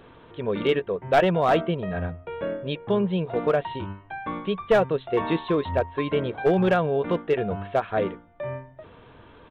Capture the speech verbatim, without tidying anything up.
気も入れると誰も相手にならん。日本人誇らしい。ピッチャーとしてじゅっしょうしたついでにホームラン王を取ってるの草生える。